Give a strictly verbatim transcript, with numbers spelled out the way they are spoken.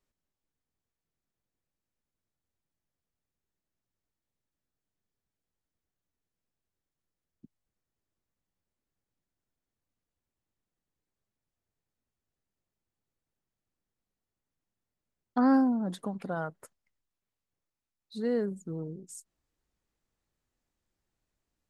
Ah, de contrato. Jesus.